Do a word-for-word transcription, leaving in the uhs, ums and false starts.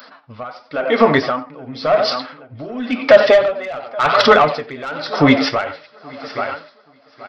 Was bleibt vom gesamten Umsatz? Wo liegt der faire Wert? Aktuell aus der Bilanz Q I zwei.